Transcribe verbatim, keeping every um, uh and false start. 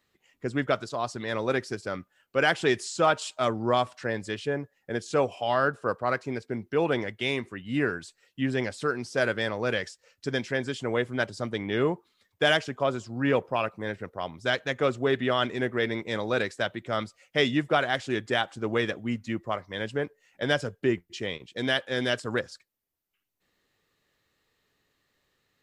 because we've got this awesome analytics system, but actually it's such a rough transition. And it's so hard for a product team that's been building a game for years using a certain set of analytics to then transition away from that to something new. That actually causes real product management problems. That that goes way beyond integrating analytics. That becomes, hey, you've got to actually adapt to the way that we do product management. And that's a big change. And that and that's a risk.